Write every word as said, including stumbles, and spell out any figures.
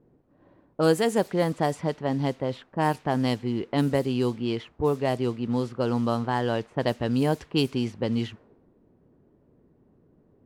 Az ezerkilencszázhetvenhetes Kárta nevű emberi jogi és polgárjogi mozgalomban vállalt szerepe miatt két ízben is